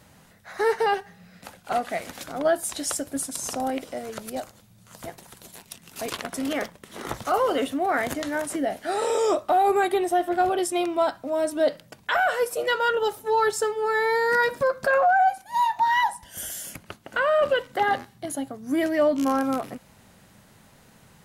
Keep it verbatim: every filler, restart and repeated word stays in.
Okay, now let's just set this aside. Uh, yep, yep. Wait, what's in here? Oh, there's more. I did not see that. Oh my goodness, I forgot what his name was, but ah, I've seen that model before somewhere. I forgot what his name was. Oh, but that is like a really old model.